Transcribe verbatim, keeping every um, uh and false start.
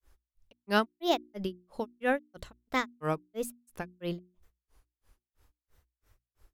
টেঙামুৰি এটা দি শৰীৰৰ গঠন এটা আঁতৰাবলৈ চেষ্টা কৰিলে।